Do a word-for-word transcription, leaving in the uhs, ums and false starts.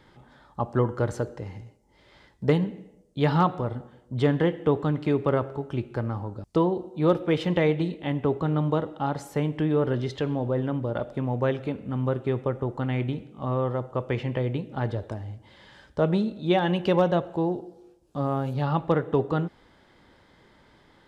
Upload कर सकते हैं। देन यहाँ पर जनरेट टोकन के ऊपर आपको क्लिक करना होगा। तो your patient ID and token number are send to your registered mobile number, आपके मोबाइल के नंबर के ऊपर टोकन आईडी और आपका पेशेंट आईडी आ जाता है। तो अभी ये आने के बाद आपको यहाँ पर टोकन